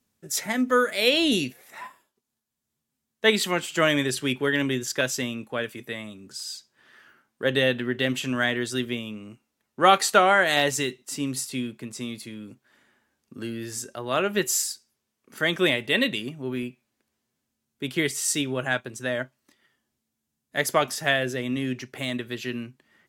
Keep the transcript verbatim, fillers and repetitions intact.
September eighth. Thank you so much for joining me this week. We're going to be discussing quite a few things. Red Dead Redemption writers leaving Rockstar as it seems to continue to lose a lot of its, frankly, identity. We'll be, be curious to see what happens there. Xbox has a new Japan division